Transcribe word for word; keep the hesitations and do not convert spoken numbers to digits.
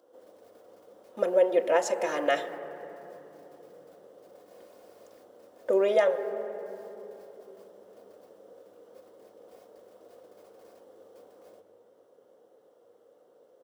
มันวันหยุดราชการนะรู้หรือยัง